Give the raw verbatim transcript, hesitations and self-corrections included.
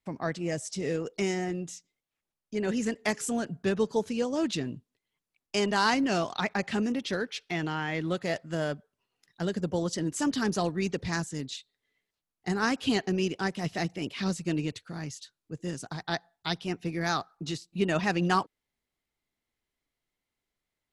from R T S two. And, you know, he's an excellent biblical theologian. And I know I, I come into church and I look at the, I look at the bulletin, and sometimes I'll read the passage and I can't immediately, I, I think, how's he going to get to Christ with this? I, I, I can't figure out, just, you know, having not